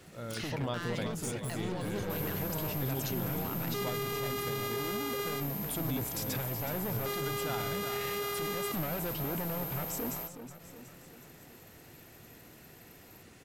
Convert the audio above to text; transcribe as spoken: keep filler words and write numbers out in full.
uh, il formato Rex è molto Zukunft teilweise heute wird zum ersten Mal seit Leo der neue Papst ist.